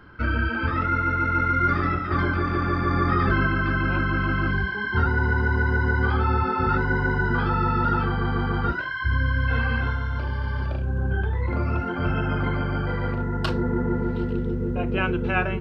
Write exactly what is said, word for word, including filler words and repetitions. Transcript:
Back down to padding.